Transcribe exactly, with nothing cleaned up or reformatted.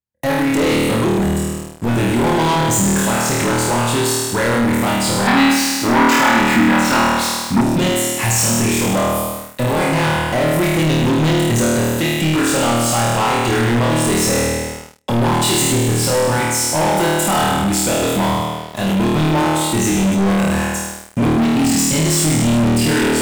Every day, the movement. Whether your mom is into classic dress watches, rare and refined ceramics, or trying to treat ourselves, Movement has something to love. And right now, everything in Movement is up to fifty percent off sci-fi during your Mother's Day sale. A watch is a gift that celebrates all the time you spent with Mom, and a Movement watch is even more than that. Movement uses industry-leading materials